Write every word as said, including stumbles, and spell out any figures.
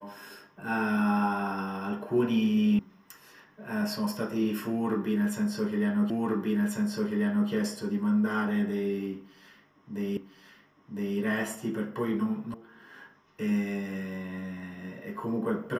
uh, alcuni uh, sono stati furbi, nel senso che gli hanno, furbi, nel senso che gli hanno chiesto di mandare dei, dei, dei resti per poi non... non e, e comunque...